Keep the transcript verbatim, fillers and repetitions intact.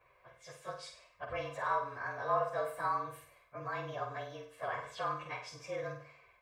It's just such a brilliant album, and a lot of those songs remind me of my youth, so I have a strong connection to them.